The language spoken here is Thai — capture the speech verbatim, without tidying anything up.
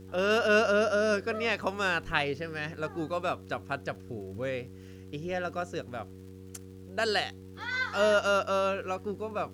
เออเออเออเออก็เนี่ยเขามาไทยใช่ไหมแล้วกูก็แบบจับพัดจับผูเว้ยไอ้เหี้ยแล้วก็เสือกแบบนั่นแหละเออเออเออแล้วกูก็แบบ